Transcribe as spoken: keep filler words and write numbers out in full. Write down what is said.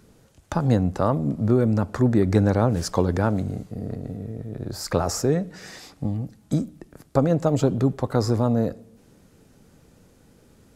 Pamiętam, byłem na próbie generalnej z kolegami z klasy i pamiętam, że był pokazywany